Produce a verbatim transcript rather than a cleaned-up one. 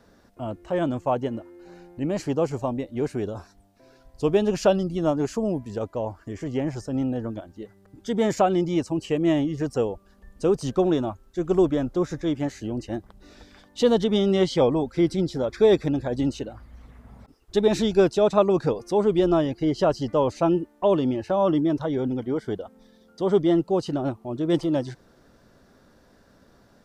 啊，太阳能发电的，里面水倒是方便，有水的。左边这个山林地呢，这个树木比较高，也是原始森林那种感觉。这边山林地从前面一直走，走几公里呢，这个路边都是这一片使用权。现在这边那些小路可以进去的，车也可能开进去的。这边是一个交叉路口，左手边呢也可以下去到山坳里面，山坳里面它有那个流水的，左手边过去呢，往这边进来就是。